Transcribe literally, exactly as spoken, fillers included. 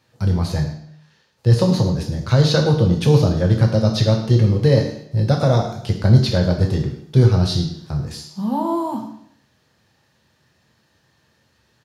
ありません。で、そもそもですね、会社ごとに調査のやり方が違っているので、だから結果に違いが出ているという話なんです。ああ。